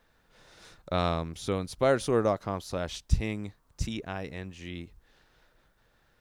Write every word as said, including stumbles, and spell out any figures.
Um, so inspired sorter dot com slash ting, T I N G.